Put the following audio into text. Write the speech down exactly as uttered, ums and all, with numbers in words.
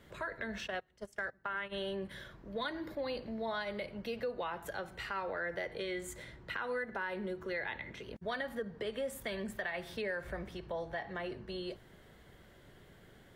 partnership to start buying one point one gigawatts of power that is powered by nuclear energy. One of the biggest things that I hear from people that might be